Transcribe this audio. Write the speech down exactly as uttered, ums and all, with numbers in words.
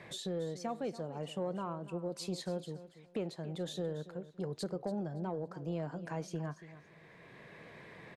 是消费者来说，那如果汽车主变成就是可有这个功能，那我肯定也很开心啊。